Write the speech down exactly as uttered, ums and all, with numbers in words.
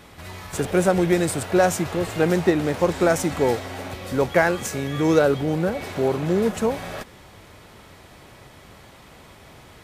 Se expresa muy bien en sus clásicos, realmente el mejor clásico local, sin duda alguna, por mucho.